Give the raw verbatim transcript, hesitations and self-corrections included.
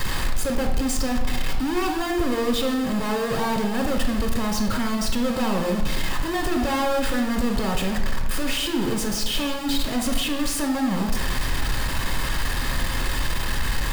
said Baptista. You have learned the religion, and I will add another twenty thousand crowns to your dowry, another dowry for another daughter, for she is as changed as if she were someone else.